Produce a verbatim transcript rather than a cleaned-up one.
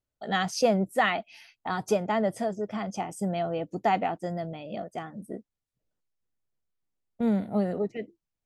那现在啊、呃，简单的测试看起来是没有，也不代表真的没有这样子。嗯，我我觉得。